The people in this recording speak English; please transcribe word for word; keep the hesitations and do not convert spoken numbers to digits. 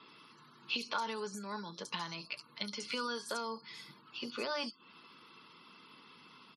He thought it was normal to panic and to feel as though he really